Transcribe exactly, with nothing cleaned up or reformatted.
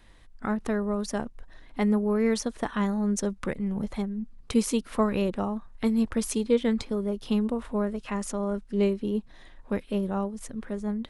Arthur rose up, and the warriors of the islands of Britain with him, to seek for Adol, and they proceeded until they came before the castle of Levi, where Adol was imprisoned.